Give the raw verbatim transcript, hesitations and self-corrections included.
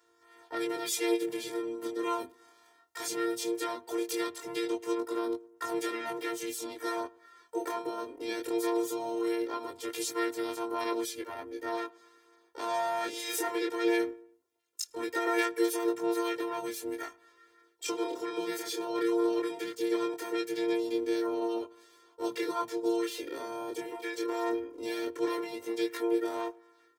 아니면 시에 준비하시는 분들은 가시면 진짜 퀄리티가 굉장히 높은 그런 강좌를 함께할 수 있으니까 꼭 한번 예, 동사무소에 한번 게시판에 들어가서 한번 알아보시기 바랍니다. 아, 이삼일팔 님 우리 딸아이 학교에서는 봉사활동을 하고 있습니다. 조금 골목에 사시는 어려운 어른들께 연탄을 드리는 일인데요. 어깨가 아프고 히, 어, 좀 힘들지만 예, 보람이 굉장히 큽니다.